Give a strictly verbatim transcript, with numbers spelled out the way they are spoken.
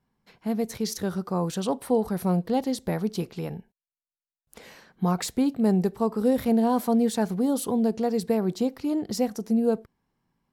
Hij werd gisteren gekozen als opvolger van Gladys Berejiklian. Mark Speakman, de procureur-generaal van New South Wales onder Gladys Berejiklian, zegt dat de nieuwe